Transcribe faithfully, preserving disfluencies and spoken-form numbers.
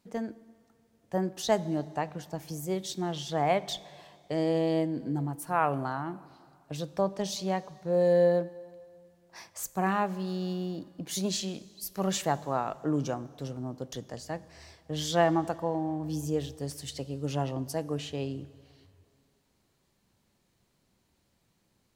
Ten, ten przedmiot, tak, już ta fizyczna rzecz yy, namacalna, że to też jakby sprawi i przyniesie sporo światła ludziom, którzy będą to czytać, tak? Że mam taką wizję, że to jest coś takiego żarzącego się i